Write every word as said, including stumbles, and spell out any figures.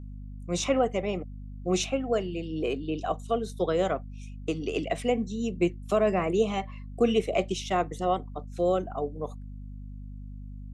مش حلوة تمامًا، ومش حلوة لل للأطفال الصغيرة، ال الأفلام دي بيتفرّج عليها كل فئات الشعب، سواء أطفال أو مراهقين.